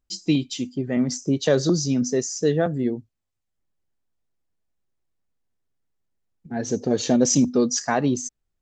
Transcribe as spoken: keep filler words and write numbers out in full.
Stitch, que vem um Stitch azulzinho, não sei se você já viu. Mas eu tô achando assim, todos caríssimos.